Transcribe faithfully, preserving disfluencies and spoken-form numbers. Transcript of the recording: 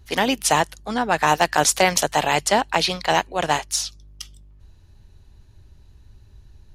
finalitzat una vegada que els trens d'aterratge hagin quedat guardats.